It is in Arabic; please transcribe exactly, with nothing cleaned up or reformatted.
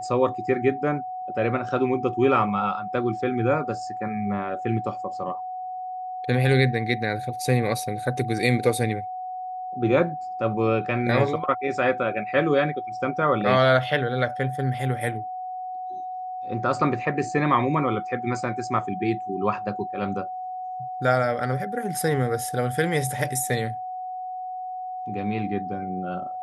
اتصور كتير جدا. تقريبا خدوا مدة طويلة عما انتجوا الفيلم ده، بس كان آه، فيلم تحفة بصراحة. فيلم حلو جدا جدا. انا دخلت سينما اصلا، دخلت الجزئين بتوع سينما. بجد؟ طب لا كان والله. شعورك ايه ساعتها؟ كان حلو يعني؟ كنت مستمتع ولا اه ايه؟ لا لا حلو، لا لا فيلم فيلم حلو حلو. انت اصلا بتحب السينما عموما، ولا بتحب مثلا تسمع في البيت ولوحدك والكلام ده؟ لا لا انا بحب اروح السينما بس لو الفيلم يستحق السينما. جميل جدا.